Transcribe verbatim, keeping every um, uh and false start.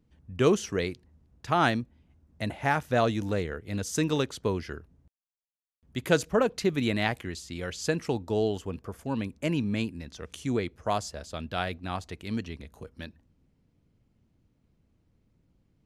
dose rate, time, and half-value layer in a single exposure. Because productivity and accuracy are central goals when performing any maintenance or Q A process on diagnostic imaging equipment,